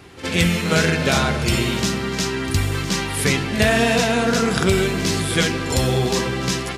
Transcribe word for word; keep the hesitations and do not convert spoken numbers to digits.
Inderdaad, vindt nergens een oor.